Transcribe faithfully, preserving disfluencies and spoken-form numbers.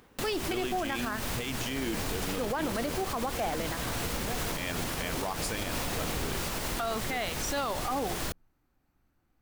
อุ้ยไม่ได้พูดนะคะ Hey Jude หนูว่าหนูไม่ได้พูดคำว่าแก่เลยนะคะ and and Roxanne. Okay, so oh.